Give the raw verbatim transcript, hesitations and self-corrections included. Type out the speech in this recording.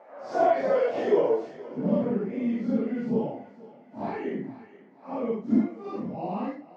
seventy-five kilos. one hundred eighty centimeters long. Fighting out of